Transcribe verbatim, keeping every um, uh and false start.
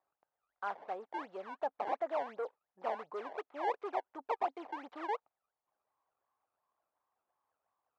ఆ సైకిల్ ఎంత పాతగా ఉందో, దాని గొలుసు పూర్తిగా తుప్పు పట్టేసింది చూడు.